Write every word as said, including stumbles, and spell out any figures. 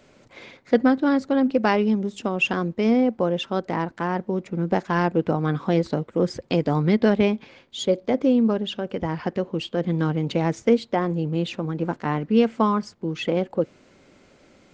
خدمتتون عرض کنم که برای امروز چهارشنبه بارش‌ها در غرب و جنوب غرب و دامنه‌های زاگرس ادامه داره. شدت این بارش‌ها که در حد هشدار نارنجی هستش در نیمه شمالی و غربی فارس، بوشهر،